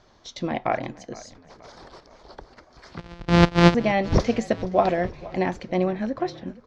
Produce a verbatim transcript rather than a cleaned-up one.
to my audiences. Again, take a sip of water and ask if anyone has a question.